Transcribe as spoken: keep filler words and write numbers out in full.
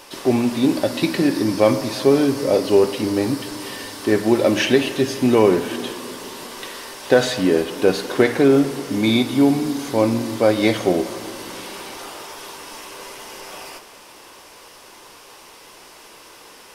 Um den Artikel im Vampisol-Sortiment, der wohl am schlechtesten läuft. Das hier, das Crackle Medium von Vallejo.